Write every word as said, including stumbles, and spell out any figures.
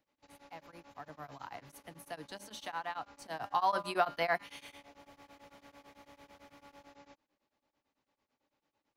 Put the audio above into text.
every part of our lives. And so just a shout out to all of you out there.